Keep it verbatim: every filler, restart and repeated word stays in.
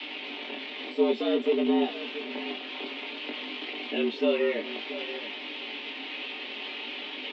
So I decided to take a nap. And I'm still here.